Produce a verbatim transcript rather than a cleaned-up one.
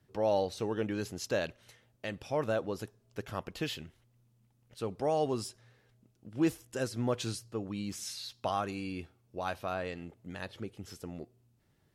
Brawl, so we're going to do this instead. And part of that was the, the competition. So Brawl was, with as much as the Wii's spotty Wi-Fi and matchmaking system